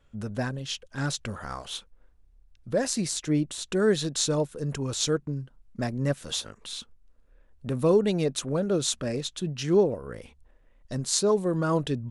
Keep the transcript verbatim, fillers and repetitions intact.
the vanished Astor House, Vesey Street stirs itself into a certain magnificence, devoting its window space to jewelry and silver-mounted